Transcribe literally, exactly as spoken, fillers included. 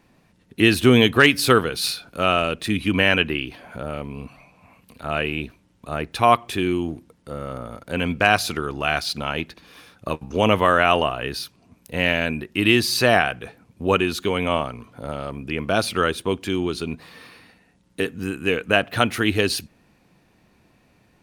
is doing a great service uh, to humanity. Um, I I talked to uh, an ambassador last night of one of our allies, and it is sad what is going on. Um, the ambassador I spoke to was in it, the, that country has